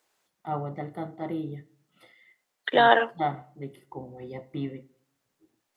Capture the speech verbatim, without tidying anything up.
Aguas de alcantarilla, sin Claro. hablar de que como ella vive.